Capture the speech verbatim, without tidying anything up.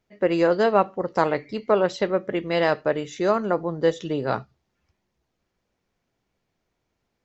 període va portar l'equip a la seva primera aparició en la Bundesliga.